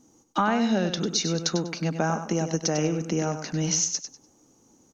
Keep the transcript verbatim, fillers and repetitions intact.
I heard what you were talking about the other day with the alchemist.